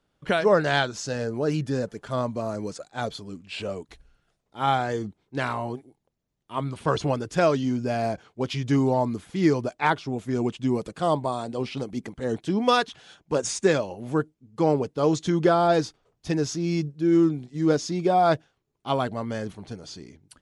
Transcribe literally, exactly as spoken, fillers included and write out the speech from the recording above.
Okay. Jordan Addison, what he did at the Combine was an absolute joke. I now, I'm the first one to tell you that what you do on the field, the actual field, what you do at the Combine, those shouldn't be compared too much. But still, we're going with those two guys, Tennessee dude, U S C guy. I like my man from Tennessee.